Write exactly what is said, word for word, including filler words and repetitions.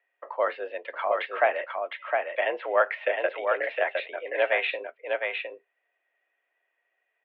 courses into college courses credit. Into college credit. Ben's work sits at the intersection of innovation of innovation